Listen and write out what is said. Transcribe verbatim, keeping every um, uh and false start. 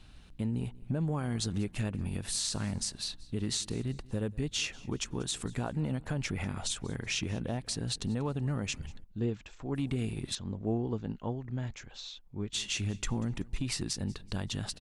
In the Memoirs of the Academy of Sciences, it is stated that a bitch which was forgotten in a country house where she had access to no other nourishment lived forty days on the wool of an old mattress, which she had torn to pieces and digested.